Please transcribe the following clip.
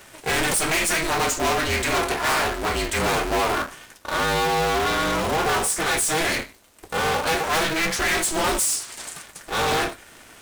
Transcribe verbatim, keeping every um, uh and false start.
And it's amazing how much water you do have to add when you do add water. Uh, what else can I say? Uh, I've added nutrients once. Uh,